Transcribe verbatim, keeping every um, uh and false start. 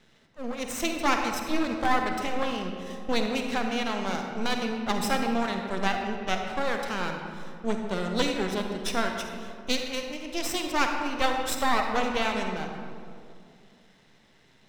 It seems like it's few and far between when we come in on a Monday, on Sunday morning for that that prayer time with the leaders of the church. It, it, it just seems like we don't start way down in the